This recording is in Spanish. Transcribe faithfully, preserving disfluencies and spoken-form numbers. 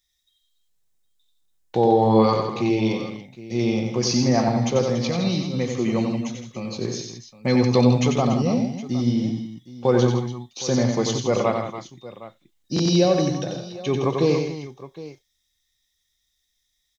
porque eh, pues sí me llama mucho la atención y me fluyó mucho, entonces me gustó mucho también y por eso se me fue súper rápido. Y ahorita yo creo que